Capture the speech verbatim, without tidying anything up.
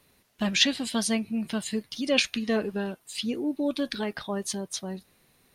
Beim Schiffe versenken verfügt jeder Spieler über vier U-Boote, drei Kreuzer, zwei